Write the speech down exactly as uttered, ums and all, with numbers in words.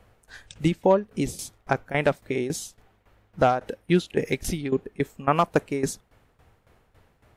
Default is a kind of case that used to execute if none of the case